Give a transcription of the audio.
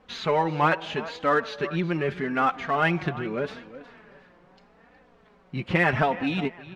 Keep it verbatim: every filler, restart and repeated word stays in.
so much it starts to, even if you're not trying to do it, you can't help eating.